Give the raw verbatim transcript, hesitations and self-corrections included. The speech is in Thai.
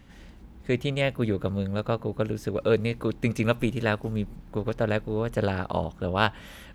คือที่เนี้ยกูอยู่กับมึงแล้วก็กูก็รู้สึกว่าเออเนี่ยกูจริงๆแล้วปีที่แล้วกูมีกูก็ตอนแรกกูว่าจะลาออกแต่ว่า